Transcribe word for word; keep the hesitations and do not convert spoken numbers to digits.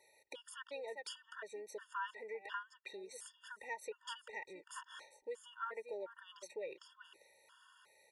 the accepting of two presents of five hundred pounds apiece, passing patent, with the article of greatest weight.